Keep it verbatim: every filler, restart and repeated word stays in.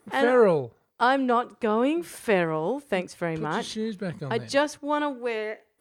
Feral. I'm not going feral. Thanks very Put much. Put your shoes back on I then. just want to wear